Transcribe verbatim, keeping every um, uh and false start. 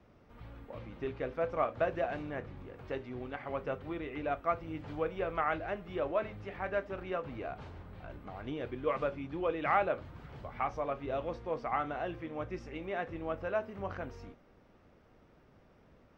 وفي تلك الفترة بدأ النادي يتجه نحو تطوير علاقاته الدولية مع الأندية والاتحادات الرياضية المعنية باللعبة في دول العالم، فحصل في أغسطس عام ألف وتسعمائة وثلاث وخمسين